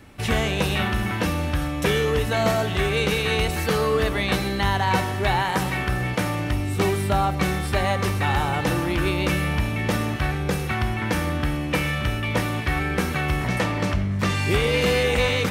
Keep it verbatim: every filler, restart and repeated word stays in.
Came too easily, so every night I cry, so soft and sad goodbye, Marie. Hey.